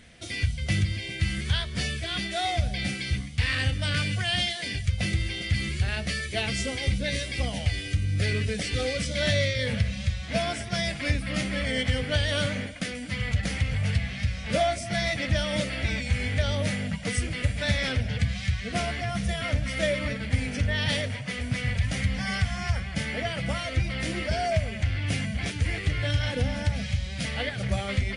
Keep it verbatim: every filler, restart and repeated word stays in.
I think I'm going out of my brain. I've got something for a little bit slow and slave. Lost lane, please put me in your plan. Lost lane, you don't need no a super fan. Come on downtown and stay with me tonight. Ah, I got a party to love. Tonight, I, I got a party.